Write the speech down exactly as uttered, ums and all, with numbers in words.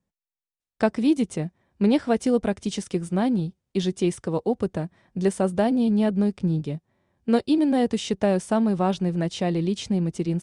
Как видите, мне хватило практических знаний и житейского опыта для создания не одной книги, но именно эту считаю самой важной в начале личной материнской